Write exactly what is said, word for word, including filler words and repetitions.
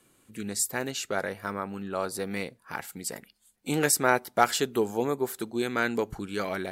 دونستنش برای هممون لازمه حرف میزنیم. این قسمت بخش دوم گفتگوی من با پوریا آلوی